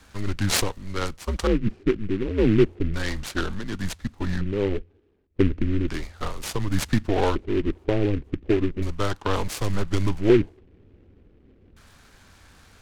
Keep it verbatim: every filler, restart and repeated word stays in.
I'm going to do something that sometimes you shouldn't do. I'm going to list some names here. Many of these people you know in the community. Uh, some of these people are the silent supporters in the background. Some have been the voice